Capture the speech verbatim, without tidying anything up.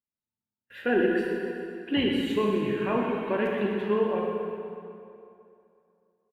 Felix, please show me how to correctly throw a